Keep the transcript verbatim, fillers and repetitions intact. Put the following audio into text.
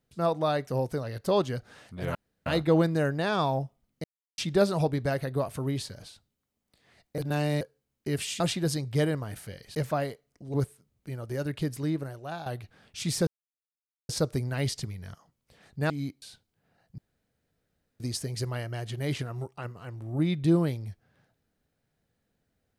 smelled like, the whole thing, like I told you. Yeah. And I, I go in there now, and she doesn't hold me back. I go out for recess. And I, if she, she doesn't get in my face, if I, with, you know, the other kids leave and I lag, she says something nice to me now. Now these things in my imagination, I'm, I'm, I'm redoing